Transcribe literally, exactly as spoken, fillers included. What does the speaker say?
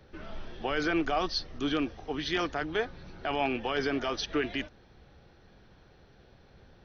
boys and girls দুজন official থাকবে এবং বয়েজ অ্যান্ড গার্লস টোয়েন্টি